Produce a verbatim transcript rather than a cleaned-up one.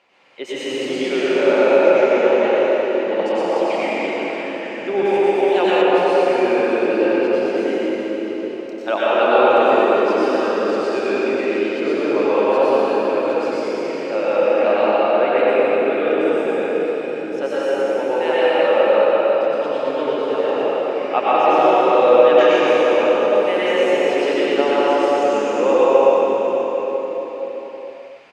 Et c'est ici que je vais en particulier. Donc, première chose que vous avez utilisée. Alors, on va voir le système de mécanisme, on va voir le système de ça, ça, ça, on va faire après,